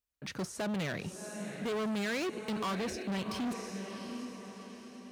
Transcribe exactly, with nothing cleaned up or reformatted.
Seminary. They were married in August nineteen